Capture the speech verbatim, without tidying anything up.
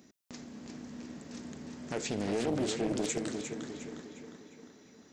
афина я люблю своих дочек